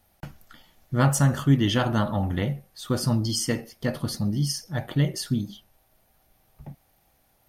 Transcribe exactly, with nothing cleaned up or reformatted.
vingt-cinq rue des Jardins Anglais, soixante-dix-sept, quatre cent dix à Claye-Souilly